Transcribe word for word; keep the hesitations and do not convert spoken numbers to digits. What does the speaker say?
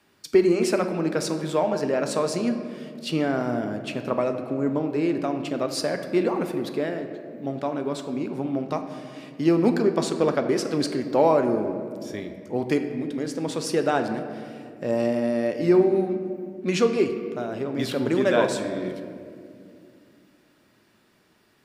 experiência na comunicação visual, mas ele era sozinho, tinha, tinha trabalhado com o irmão dele e tal, não tinha dado certo. E ele, olha, Felipe, você quer montar um negócio comigo? Vamos montar. E eu nunca me passou pela cabeça ter um escritório, Sim. ou ter, muito menos ter uma sociedade, né? É, e eu me joguei para realmente Isso abrir um negócio.